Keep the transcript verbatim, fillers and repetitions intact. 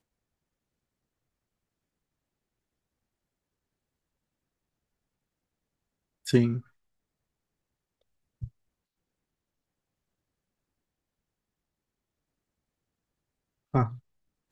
Sim. Ah.